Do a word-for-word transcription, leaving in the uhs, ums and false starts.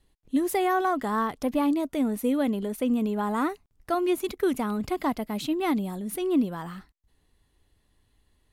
လူဆယ်ယောက်လောက်ကတပြိုင်နက်တင့်ကိုဈေးဝယ်နေလို့စိတ်ညစ်နေပါလား။ကုန်ပစ္စည်းတစ်ခုကြောင့်ထက်ကထက်ကရှင်းပြနေရလို့စိတ်ညစ်နေပါလား